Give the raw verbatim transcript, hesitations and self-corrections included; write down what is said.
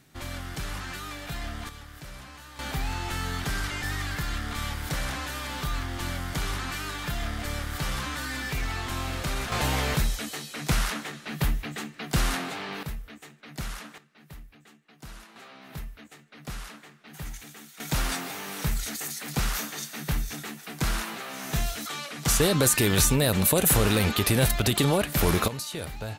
Se beskrivelsen nedenfor for lenker til nettbutikken vår, hvor du kan kjøpe